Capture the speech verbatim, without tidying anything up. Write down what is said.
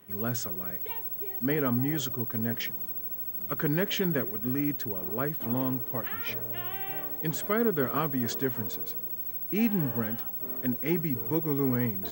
less alike, made a musical connection, a connection that would lead to a lifelong partnership. In spite of their obvious differences, Eden Brent and A B Boogaloo Ames